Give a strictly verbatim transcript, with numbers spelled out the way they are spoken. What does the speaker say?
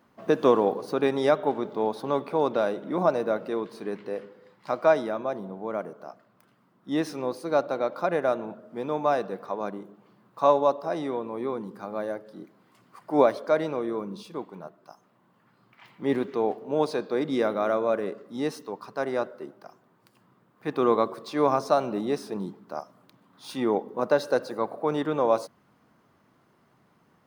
ペトロ、それにヤコブとその兄弟ヨハネだけを連れて高い山に登られた。イエスの姿が彼らの目の前で変わり、顔は太陽のように輝き、服は光のように白くなった。見るとモーセとエリヤが現れ、イエスと語り合っていた。ペトロが口を挟んでイエスに言った。主よ、私たちがここにいるのは